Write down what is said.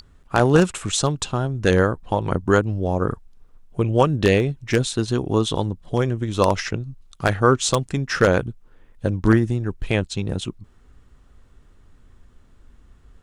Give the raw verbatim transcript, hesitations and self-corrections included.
I lived for some time there upon my bread and water, when one day, just as it was on the point of exhaustion, I heard something tread, and breathing or panting as it